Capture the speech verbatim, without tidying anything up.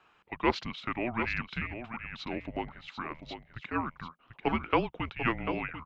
Augustus had already obtained for himself among his friends the character of an eloquent young lawyer